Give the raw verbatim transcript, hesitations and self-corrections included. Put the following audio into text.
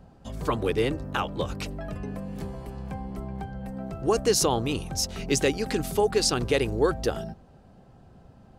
from within Outlook. What this all means is that you can focus on getting work done